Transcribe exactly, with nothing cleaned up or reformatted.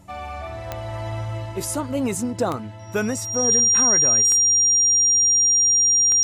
If something isn't done, then this verdant paradise